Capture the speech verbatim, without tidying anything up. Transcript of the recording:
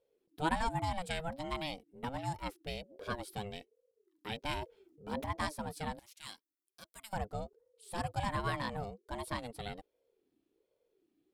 త్వరలో విడుదల చేయబడుతుందని డబ్ల్యూఎఫ్పి భావిస్తుంది. అయితే భద్రతా సమస్యల దృష్ట్యా అప్పటి వరకు సరుకుల రవాణాను కొనసాగించలేదు.